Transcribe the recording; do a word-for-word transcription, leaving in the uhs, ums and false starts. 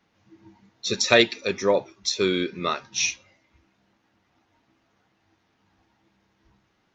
To take a drop too much.